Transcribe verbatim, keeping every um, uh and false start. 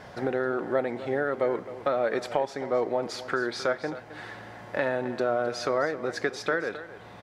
Transmitter running here, about uh, it's pulsing about once per second, and uh, so all right, let's get started.